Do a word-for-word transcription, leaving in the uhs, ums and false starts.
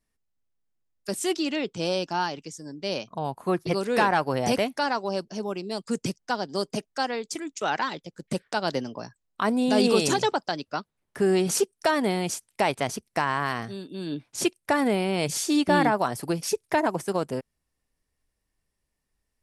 그러니까 쓰기를 대가 이렇게 쓰는데 어 그걸 대가라고 해야 돼? 대가라고 해, 해버리면 그 대가가 너 대가를 치를 줄 알아? 할 때 그 대가가 되는 거야. 아니 나 이거 찾아봤다니까. 그 시가는 시가 있잖아 시가. 음, 음. 시가는 시가라고 음. 안 쓰고 시가라고 쓰거든.